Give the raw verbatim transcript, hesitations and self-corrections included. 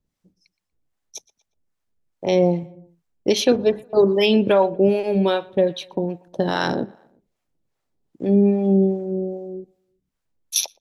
É, deixa eu ver se eu lembro alguma para eu te contar. Hum,